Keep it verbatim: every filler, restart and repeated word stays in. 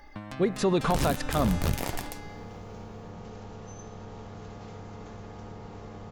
Wait till the Cossacks come.